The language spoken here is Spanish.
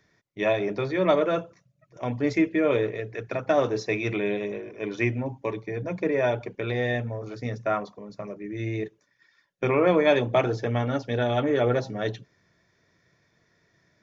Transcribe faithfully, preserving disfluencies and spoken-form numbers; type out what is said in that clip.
Ya, y entonces yo la verdad, a un principio he, he- he tratado de seguirle el ritmo porque no quería que peleemos, recién estábamos comenzando a vivir, pero luego ya de un par de semanas, mira, a mí la verdad se me ha hecho